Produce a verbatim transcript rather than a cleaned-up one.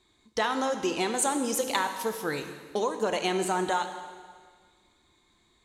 Download the Amazon Music app for free or go to Amazon dot com.